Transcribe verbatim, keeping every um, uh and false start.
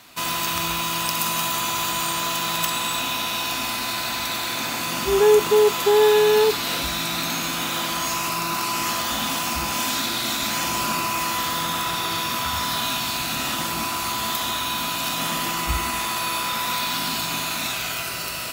Little touch.